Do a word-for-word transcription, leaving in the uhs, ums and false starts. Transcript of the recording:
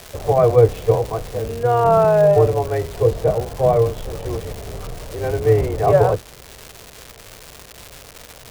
A fireworks shot on my tent. No. One of my mates got set on fire on St George's. You know what I mean? Yeah. I've got a